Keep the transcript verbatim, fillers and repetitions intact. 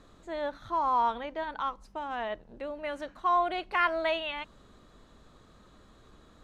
ซื้อของได้เดินออกสปอร์ตดูมิวสิคอลด้วยกันอะไรเงี้ย